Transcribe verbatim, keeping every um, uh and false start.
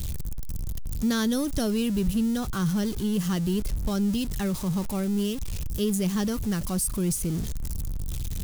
নানৌতৱীৰ বিভিন্ন আহল-ই-হাদিথ পণ্ডিত আৰু সহকৰ্মীয়ে এই জেহাদক নাকচ কৰিছিল।